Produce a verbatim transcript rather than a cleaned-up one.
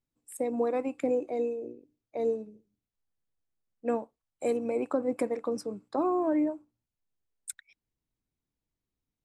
se muere de que el, el, el- no, el médico de que del consultorio.